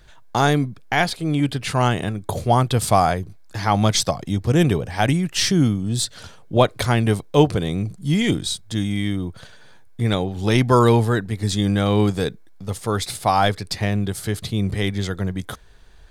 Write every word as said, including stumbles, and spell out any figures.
I'm asking you to try and quantify how much thought you put into it. How do you choose what kind of opening you use? Do you, you know, labor over it because you know that the first five to ten to fifteen pages are going to be